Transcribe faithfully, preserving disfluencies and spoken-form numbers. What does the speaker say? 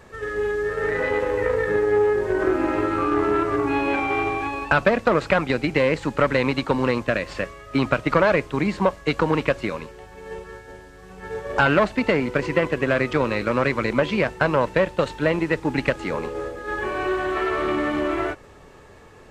Aperto lo scambio di idee su problemi di comune interesse, in particolare turismo e comunicazioni. All'ospite il presidente della regione e l'onorevole Magia hanno offerto splendide pubblicazioni.